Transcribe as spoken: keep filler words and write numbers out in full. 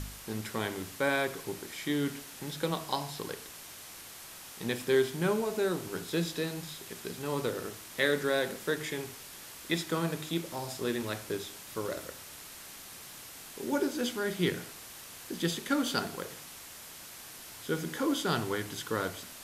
then try and move back, overshoot, and it's going to oscillate. And if there's no other resistance, if there's no other air drag or friction, it's going to keep oscillating like this forever. But what is this right here? It's just a cosine wave. So if the cosine wave describes